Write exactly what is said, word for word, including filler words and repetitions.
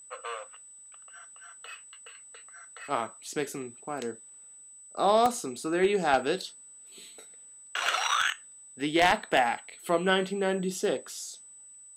Ah, just makes them quieter. Awesome. So there you have it. The Yak Bak from nineteen ninety-six.